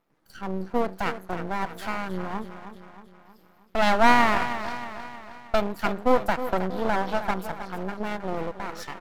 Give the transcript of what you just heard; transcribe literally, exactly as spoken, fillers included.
คำพูดจากคนรอบข้างเนาะแปลว่าเป็นคำพูดจากคนที่เราให้ความสำคัญมากๆเลยหรือเปล่าคะ